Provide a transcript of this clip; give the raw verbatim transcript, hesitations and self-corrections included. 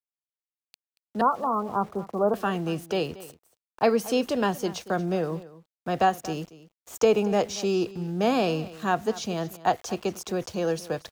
Not long after solidifying these dates, I received a message from Moo, my bestie, stating that she may have the chance at tickets to a Taylor Swift